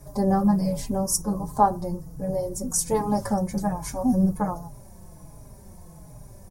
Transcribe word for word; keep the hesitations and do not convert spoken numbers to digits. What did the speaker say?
Denominational school funding remains extremely controversial in the province.